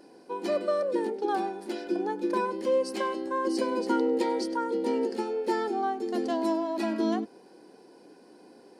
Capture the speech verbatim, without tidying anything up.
Abundant love, and let the peace that passes understanding come down like a dove, and let